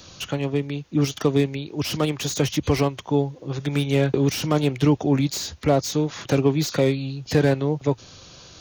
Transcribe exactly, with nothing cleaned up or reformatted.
mieszkaniowymi i użytkowymi, utrzymaniem czystości, porządku w gminie, utrzymaniem dróg, ulic, placów, targowiska i terenu wokół